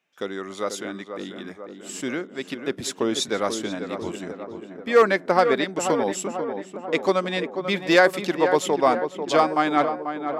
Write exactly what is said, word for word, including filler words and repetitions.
çıkarıyoruz rasyonellikle ilgili. Sürü ve kitle psikolojisi de rasyonelliği bozuyor. Bir örnek daha vereyim, bu son olsun. Ekonominin bir diğer fikir babası olan John Maynard